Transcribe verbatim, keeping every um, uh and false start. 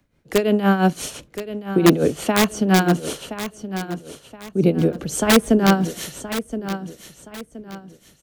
good enough, good enough. We didn't do it fast enough, fast enough. We didn't do it precise enough, precise enough, precise enough.